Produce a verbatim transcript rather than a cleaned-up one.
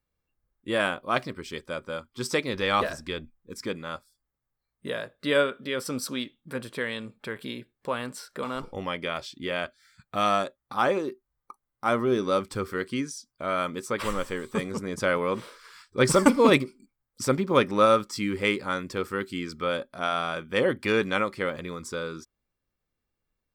Yeah, well, I can appreciate that though. Just taking a day off yeah. is good. It's good enough. Yeah. Do you have, do you have some sweet vegetarian turkey plans going on? Oh my gosh, yeah. Uh, I I really love Tofurkeys. Um, it's like one of my favorite things in the entire world. Like some people like some people like love to hate on Tofurkeys, but uh, they're good, and I don't care what anyone says.